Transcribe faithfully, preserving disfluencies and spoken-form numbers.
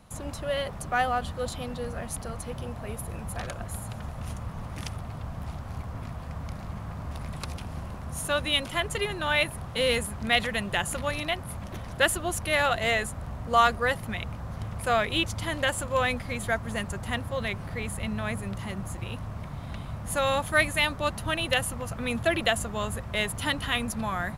Listen to it, biological changes are still taking place inside of us. So the intensity of noise is measured in decibel units. Decibel scale is logarithmic. So each ten decibel increase represents a tenfold increase in noise intensity. So for example, twenty decibels, I mean thirty decibels is ten times more